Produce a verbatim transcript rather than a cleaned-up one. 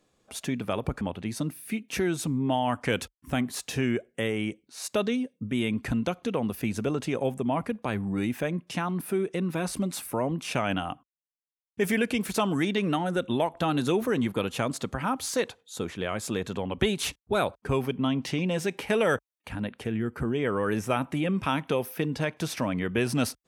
to develop a commodities and futures market, thanks to a study being conducted on the feasibility of the market by Ruifeng Tianfu Investments from China. If you're looking for some reading now that lockdown is over and you've got a chance to perhaps sit socially isolated on a beach, well, covid nineteen is a killer. Can it kill your career, or is that the impact of fintech destroying your business?